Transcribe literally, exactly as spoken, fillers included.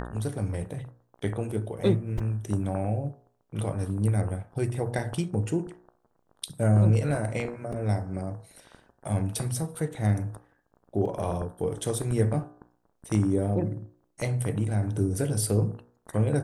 cũng rất là mệt đấy. Cái công việc của Ừ. em thì nó gọi là như nào nhỉ, hơi theo ca kíp một chút. Ờ, Ừ. Nghĩa là em ờ, làm ờ, ờm, chăm sóc khách hàng của ờ, của cho doanh nghiệp á, thì Ừ. ờm, em phải đi làm từ rất là sớm, có nghĩa là